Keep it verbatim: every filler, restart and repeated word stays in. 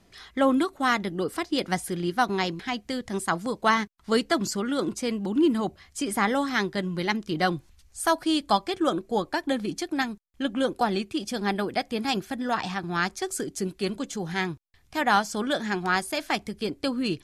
Lô nước hoa được đội phát hiện và xử lý vào ngày hai mươi tư tháng sáu vừa qua với tổng số lượng trên bốn nghìn hộp, trị giá lô hàng gần mười lăm tỷ đồng. Sau khi có kết luận của các đơn vị chức năng, lực lượng quản lý thị trường Hà Nội đã tiến hành phân loại hàng hóa trước sự chứng kiến của chủ hàng. Theo đó, số lượng hàng hóa sẽ phải thực hiện tiêu hủy